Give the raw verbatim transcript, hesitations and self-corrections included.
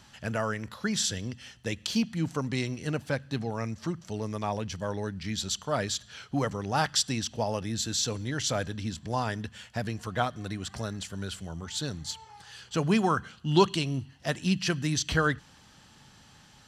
and are increasing, they keep you from being ineffective or unfruitful in the knowledge of our Lord Jesus Christ. Whoever lacks these qualities is so nearsighted he's blind, having forgotten that he was cleansed from his former sins. So we were looking at each of these characteristics